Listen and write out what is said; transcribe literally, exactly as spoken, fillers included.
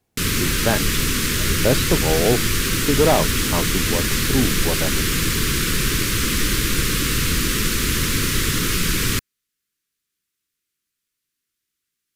Invent. Best of all, figure out how to work through whatever.